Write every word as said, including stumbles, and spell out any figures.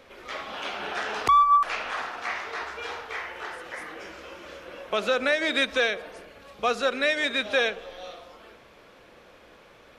Pa zar ne vidite, pa zar ne vidite,